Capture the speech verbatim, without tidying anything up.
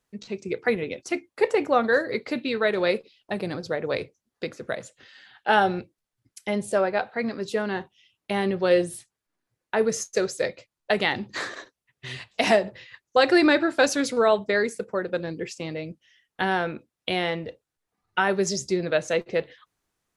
take to get pregnant again. It could take longer. It could be right away. Again, it was right away. Big surprise. Um, and so I got pregnant with Jonah and was, I was so sick again. And luckily my professors were all very supportive and understanding. Um, and I was just doing the best I could.